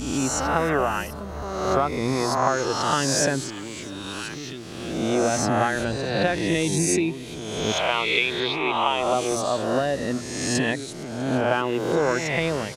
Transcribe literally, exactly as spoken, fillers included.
East Telluride. Trucking is part of the time-sensitive U S Environmental Protection Agency, which found dangerously high levels of lead and arsenic in the Valley Forge hailing.